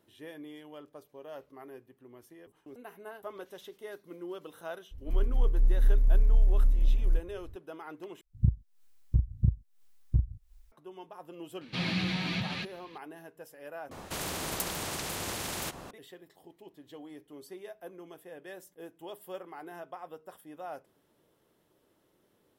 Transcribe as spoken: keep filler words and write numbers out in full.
جاني والباسبورات معناها الدبلوماسيه. نحن فما تشكيات من نواب الخارج ومن نواب الداخل انه وقت يجيوا لهنا وتبدا ما عندهمش يقدموا من بعض النزل تعطيهم معناها تسعيرات. شركه الخطوط الجويه التونسيه انه ما فيها باس توفر معناها بعض التخفيضات.